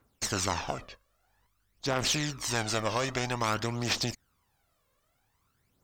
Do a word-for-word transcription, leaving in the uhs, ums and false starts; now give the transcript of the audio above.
ضحاک. جمشید زمزمه هایی بین مردم میشنید